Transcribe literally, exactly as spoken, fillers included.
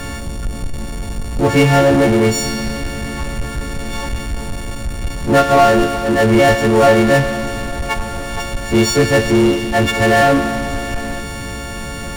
وفيها لم ندرس نقرأ الأبيات الواردة في صفة الكلام